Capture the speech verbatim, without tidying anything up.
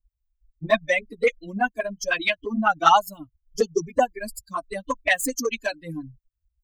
ਮੈਂ ਬੈਂਕ ਦੇ ਉਹਨਾਂ ਕਰਮਚਾਰੀਆਂ ਤੋਂ ਨਾਰਾਜ਼ ਹਾਂ ਜੋ ਦੁਬਿਧਾਗ੍ਰਸਤ ਖਾਤਿਆਂ ਤੋਂ ਪੈਸੇ ਚੋਰੀ ਕਰਦੇ ਹਨ।